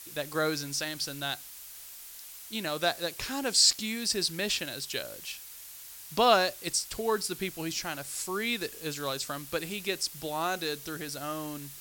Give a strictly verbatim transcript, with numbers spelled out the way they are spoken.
that grows in Samson that, you know, that, that kind of skews his mission as judge. But it's towards the people he's trying to free the Israelites from, but he gets blinded through his own